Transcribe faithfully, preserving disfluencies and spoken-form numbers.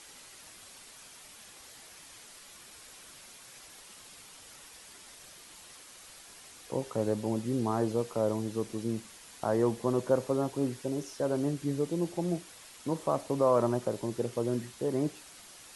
Pô, cara, é bom demais, ó, cara, um risotozinho. Aí eu, quando eu quero fazer uma coisa diferenciada mesmo, que risoto eu não como, não faço toda hora, né, cara? Quando eu quero fazer um diferente,